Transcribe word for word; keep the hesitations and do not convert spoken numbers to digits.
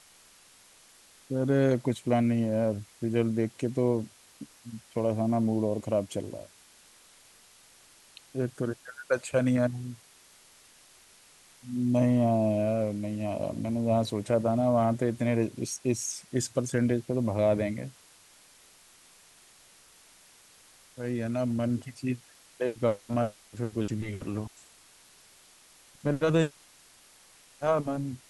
अरे कुछ प्लान नहीं है यार, रिजल्ट देख के तो थोड़ा सा ना मूड और खराब चल रहा है। एक तो रिजल्ट अच्छा नहीं आया। नहीं आया यार, नहीं आया। मैंने जहाँ सोचा था ना वहाँ तो इतने रि- इस इस इस परसेंटेज पे तो भगा देंगे। वही है ना, मन की चीज करना, फिर कुछ भी कर लो। मेरा तो था मन